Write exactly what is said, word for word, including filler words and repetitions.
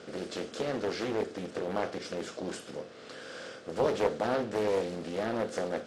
dice: «Kjen doživjeti traumatično iskustvo? Vođa bande Indijanaca na